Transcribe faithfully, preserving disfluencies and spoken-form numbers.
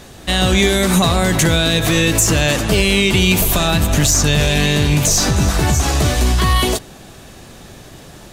Now your hard drive, it's at eighty-five percent.